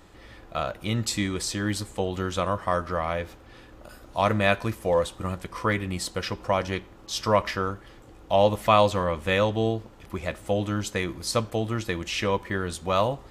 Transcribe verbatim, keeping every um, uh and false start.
uh, into a series of folders on our hard drive uh, automatically for us. We don't have to create any special project structure. All the files are available. If we had folders, they subfolders, they would show up here as well.